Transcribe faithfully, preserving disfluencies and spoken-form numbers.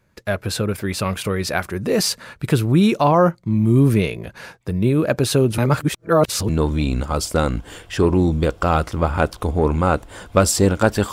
episode of Three Song Stories after this, because we are moving. The new episodes نوین هستند. شروع به قتل و هتک حرمت و سرقت